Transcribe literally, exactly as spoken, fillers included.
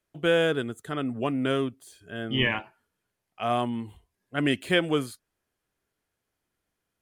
bit, and it's kind of one note. And yeah, um, I mean, Kim was